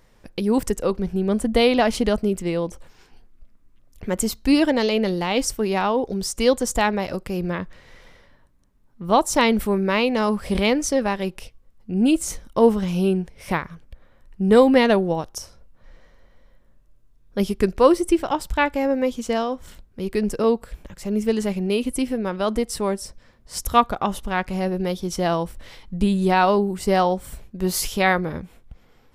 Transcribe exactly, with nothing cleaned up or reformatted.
Je hoeft het ook met niemand te delen als je dat niet wilt. Maar het is puur en alleen een lijst voor jou om stil te staan bij, oké, okay, maar wat zijn voor mij nou grenzen waar ik niet overheen ga? No matter what. Want je kunt positieve afspraken hebben met jezelf. Maar je kunt ook, nou, ik zou niet willen zeggen negatieve, maar wel dit soort strakke afspraken hebben met jezelf. Die jou zelf beschermen.